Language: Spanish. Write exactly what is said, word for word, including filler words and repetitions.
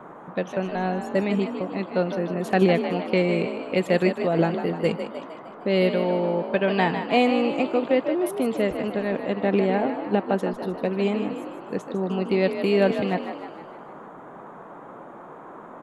personas de México, entonces me salía como que ese ritual antes de, pero, pero nada, en, en concreto mis quince en, re- en realidad la pasé súper bien, estuvo muy divertido al final.